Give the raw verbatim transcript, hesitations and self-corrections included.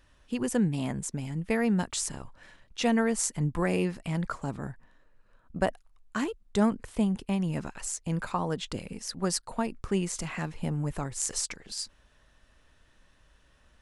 He was a man's man, very much so, generous and brave and clever. But I don't think any of us in college days was quite pleased to have him with our sisters.